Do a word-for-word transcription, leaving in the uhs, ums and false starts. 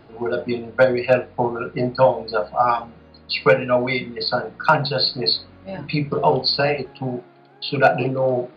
It would have been very helpful in terms of um, spreading awareness and consciousness yeah. to people outside too, so that they know